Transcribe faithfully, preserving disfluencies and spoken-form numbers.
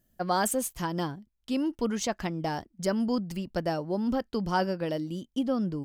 ವಾಸಸ್ಥಾನ ಕಿಂಪುರುಷಖಂಡ ಜಂಬೂದ್ವೀಪದ ಒಂಬತ್ತು ಭಾಗಗಳಲ್ಲಿ ಇದೊಂದು.